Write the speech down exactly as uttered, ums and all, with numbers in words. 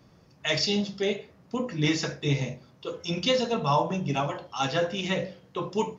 Exchange पे put ले सकते हैं। तो इनकेस अगर भाव में गिरावट आ जाती है तो पुट